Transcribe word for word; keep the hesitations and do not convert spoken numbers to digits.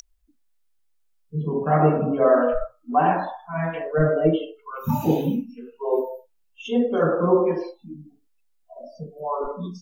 This will probably be our last time in Revelation for a couple weeks, as we'll shift our focus to uh, some more East